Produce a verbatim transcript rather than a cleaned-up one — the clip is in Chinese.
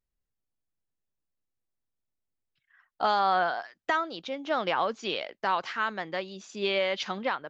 呃，当你真正了解到他们的一些成长的